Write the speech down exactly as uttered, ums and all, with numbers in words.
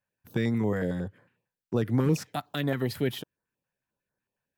thing where, like most, I, I never switched.